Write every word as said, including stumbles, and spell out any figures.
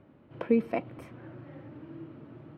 Prefect.